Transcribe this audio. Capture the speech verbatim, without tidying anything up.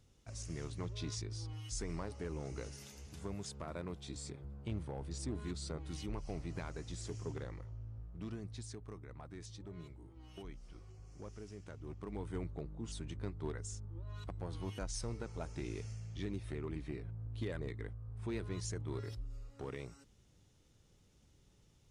As News Notícias. Sem mais delongas, vamos para a notícia. Envolve Silvio Santos e uma convidada de seu programa. Durante seu programa deste domingo, oito, o apresentador promoveu um concurso de cantoras. Após votação da plateia, Jennifer Oliveira, que é negra, foi a vencedora. Porém,